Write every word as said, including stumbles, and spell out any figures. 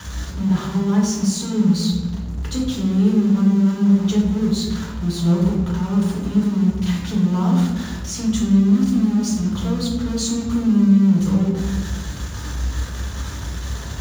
and highlights and serves, particularly in one Jackwood's, whose vocal power for even a cackling laugh seemed to mean nothing else than close personal communion with all